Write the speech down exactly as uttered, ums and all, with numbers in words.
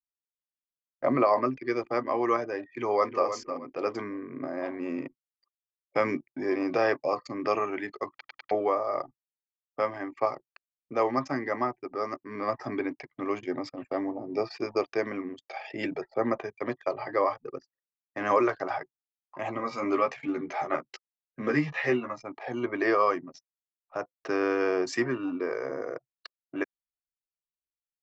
يا عم لو عملت كده فاهم، أول واحد هيشيل هو أنت أصلًا، ما أنت لازم يعني فاهم، يعني ده هيبقى أصلًا ضرر ليك أكتر، هو فاهم هينفعك. لو مثلًا جمعت بن مثلًا بين التكنولوجيا مثلًا فاهم، والهندسة تقدر تعمل المستحيل، بس فاهم ما تعتمدش على حاجة واحدة بس. يعني هاقول لك على حاجة، إحنا مثلًا دلوقتي في الامتحانات لمّا تيجي تحل مثلًا تحل بالإيه آي مثلًا، هتسيب ال